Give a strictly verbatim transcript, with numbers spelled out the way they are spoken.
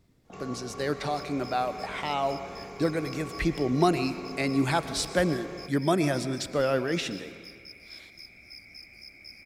happens is they're talking about how they're going to give people money and you have to spend it. Your money has an expiration date.